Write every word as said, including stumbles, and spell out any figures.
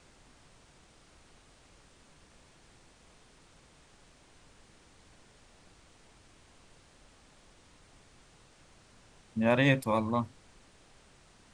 يا ريت والله.